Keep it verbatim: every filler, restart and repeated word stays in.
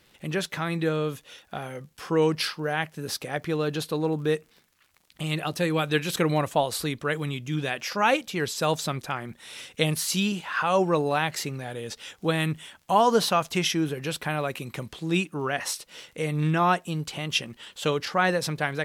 and just kind of uh, protract the scapula just a little bit. And I'll tell you what, they're just going to want to fall asleep right when you do that. Try it to yourself sometime and see how relaxing that is when all the soft tissues are just kind of like in complete rest and not in tension. So try that sometimes.